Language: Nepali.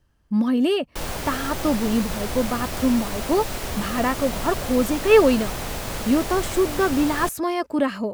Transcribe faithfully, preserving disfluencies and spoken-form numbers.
मैले तातो भुइँ भएको बाथरुम भएको भाडाको घर खोजेकै होइन। यो त शुद्ध विलासमय कुरा हो!